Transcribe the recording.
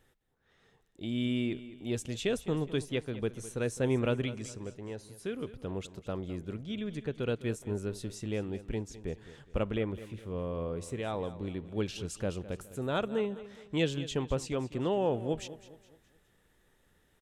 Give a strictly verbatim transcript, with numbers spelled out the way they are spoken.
И, если честно, ну, то есть я как бы это с самим Родригесом это не ассоциирую, потому что там есть другие люди, которые ответственны за всю вселенную, и, в принципе, проблемы э, сериала были больше, скажем так, сценарные, нежели чем по съемке, но, в общем...